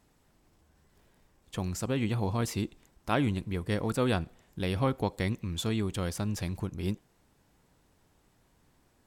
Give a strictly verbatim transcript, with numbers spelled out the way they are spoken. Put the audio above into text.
從十一月一號開始，打完疫苗嘅澳洲人離開國境唔需要再申請豁免。